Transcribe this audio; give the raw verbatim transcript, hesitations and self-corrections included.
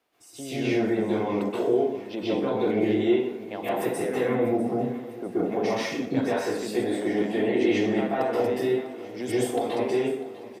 Si je vais demander trop, j'ai peur de me griller, et en fait c'est tellement beaucoup que pour moi je suis hyper satisfait de ce que je vais obtenir et je ne vais pas tenter juste pour tenter.